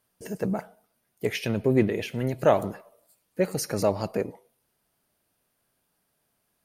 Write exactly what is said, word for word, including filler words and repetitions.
— тебе, якщо не повідаєш мені правди, — тихо сказав Гатило.